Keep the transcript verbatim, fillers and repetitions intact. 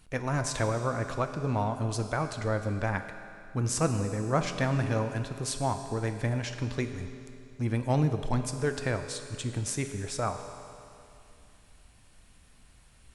At last, however, I collected them all and was about to drive them back, when suddenly they rushed down the hill into the swamp, where they vanished completely, leaving only the points of their tails, which you can see for yourself.